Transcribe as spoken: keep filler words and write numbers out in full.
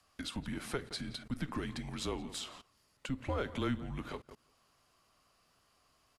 This will be affected with the grading results. To apply a global lookup,